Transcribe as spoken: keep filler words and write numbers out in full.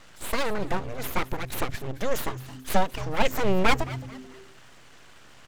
Some women don't really stuff that exceptionally do something. So it creates another